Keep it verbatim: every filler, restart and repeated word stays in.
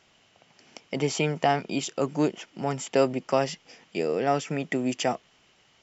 at the same time it's A good monster because IT allows me to reach out